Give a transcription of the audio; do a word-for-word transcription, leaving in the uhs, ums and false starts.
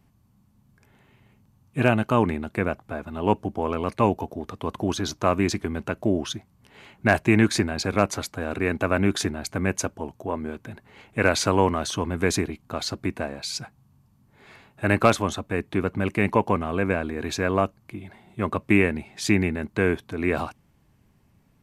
Eräänä kauniina kevätpäivänä loppupuolella toukokuuta tuhatkuusisataaviisikymmentäkuusi nähtiin yksinäisen ratsastajan rientävän yksinäistä metsäpolkua myöten erässä Lounais-Suomen vesirikkaassa pitäjässä. Hänen kasvonsa peittyivät melkein kokonaan leveälieriseen lakkiin, jonka pieni sininen töyhtö liehahti.